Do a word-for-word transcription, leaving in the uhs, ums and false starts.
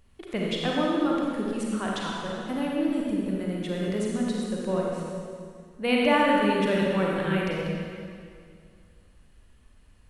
It finished. I warmed them up with cookies and hot chocolate, and I really think the men enjoyed it as much as the boys. They undoubtedly enjoyed it more than I did.